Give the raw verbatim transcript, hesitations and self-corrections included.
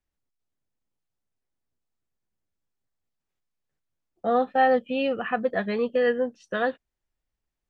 اه فعلا في حبة اغاني كده لازم تشتغل.